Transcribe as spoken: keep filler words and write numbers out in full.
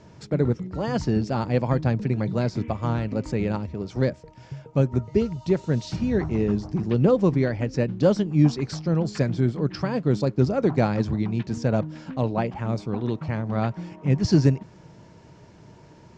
It's better with glasses. Uh, I have a hard time fitting my glasses behind, let's say, an Oculus Rift. But the big difference here is the Lenovo V R headset doesn't use external sensors or trackers like those other guys where you need to set up a lighthouse or a little camera. And this is an